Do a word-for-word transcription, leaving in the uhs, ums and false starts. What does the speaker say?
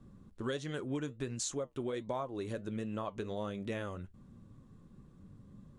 The regiment would have been swept away bodily had the men not been lying down.